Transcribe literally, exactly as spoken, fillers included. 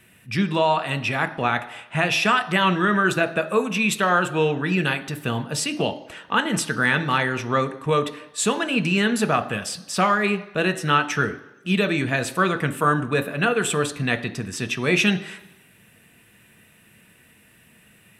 Jude Law and Jack Black has shot down rumors that the O G stars will reunite to film a sequel. On Instagram, Myers wrote, quote, "So many D Ms about this. Sorry, but it's not true." E W has further confirmed with another source connected to the situation